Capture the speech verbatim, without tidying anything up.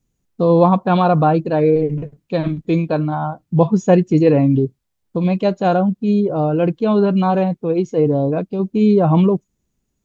तो वहाँ पे हमारा बाइक राइड, कैंपिंग करना, बहुत सारी चीजें रहेंगी। तो मैं क्या चाह रहा हूँ कि अ, लड़कियां उधर ना रहें तो यही सही रहेगा, क्योंकि हम लोग